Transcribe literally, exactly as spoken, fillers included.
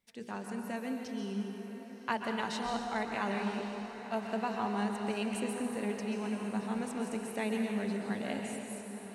twenty seventeen at the National Art Gallery of the Bahamas, Banks is considered to be one of the Bahamas' most exciting emerging artists.